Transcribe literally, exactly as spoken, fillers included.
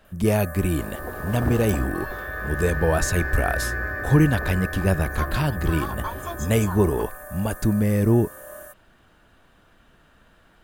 gĩa green na mĩraihu mũthemba wa Cyprus. Kũrĩ na kanyeki gathaka ka green na igũrũ matu merũ